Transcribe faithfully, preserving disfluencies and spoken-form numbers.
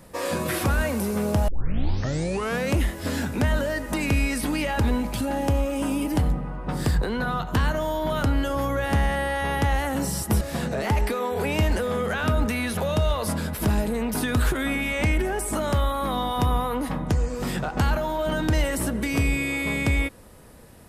Finding way melodies we haven't played. No, I don't want no rest. Echoing around these walls, fighting to create a song. I don't wanna miss a beat.